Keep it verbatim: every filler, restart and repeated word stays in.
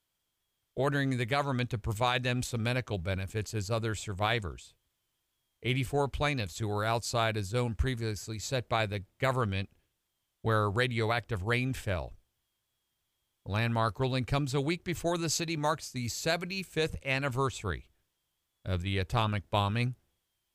ordering the government to provide them some medical benefits as other survivors. eighty-four plaintiffs who were outside a zone previously set by the government where radioactive rain fell. The landmark ruling comes a week before the city marks the seventy-fifth anniversary of the atomic bombing.